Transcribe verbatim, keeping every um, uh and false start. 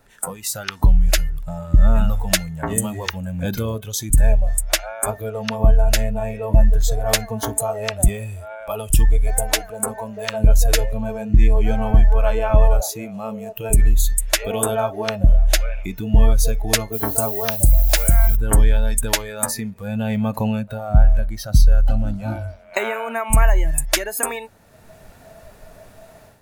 Hoy salgo con mi rolo, ah, ando con muña, yeah. Me voy a poner. Esto es otro sistema, pa' que lo muevan la nena y los gantes se graben con su cadena. Yeah. Pa' los chuques que están cumpliendo condena, gracias a Dios que me bendijo, yo no voy por allá ahora sí, mami, esto es glisse, pero de la buena. Y tú mueves ese culo que tú estás buena. Yo te voy a dar y te voy a dar sin pena, y más con esta alta quizás sea hasta mañana. Ella es una mala y ahora quiere ser mi...